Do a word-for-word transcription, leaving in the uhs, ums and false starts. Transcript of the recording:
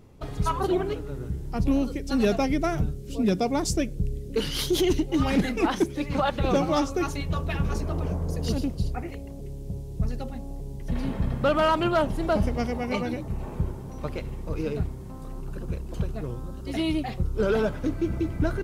Aduh, senjata kita senjata plastik. Main plastik, waduh. Plastik. Kasih topeng, kasih topeng. Aduh, kasih topeng. Bal, bal, ambil bal, simbal. Pakai, pakai, pakai, pakai. Pakai. Oh iya, iya. Pakai, pakai topeng. Sini, sini. Lah, lah, lah.